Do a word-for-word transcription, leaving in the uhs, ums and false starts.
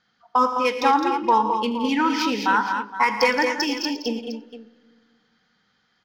of the atomic bomb in Hiroshima had devastating in-